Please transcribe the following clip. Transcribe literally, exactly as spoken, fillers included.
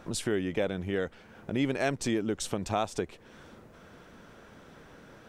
Atmosphere you get in here, and even empty it looks fantastic.